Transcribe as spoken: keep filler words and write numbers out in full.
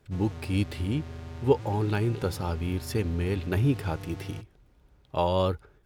بک کی تھی وہ آن لائن تصاویر سے میل نہیں کھاتی تھی اور